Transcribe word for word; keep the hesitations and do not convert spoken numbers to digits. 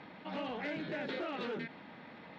Oh, ain't that something?